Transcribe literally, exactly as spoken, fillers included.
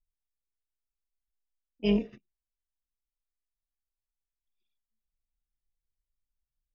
ايه.